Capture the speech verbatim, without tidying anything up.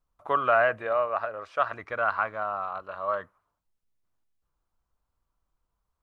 كله عادي، اه رشح لي كده حاجة على هواك.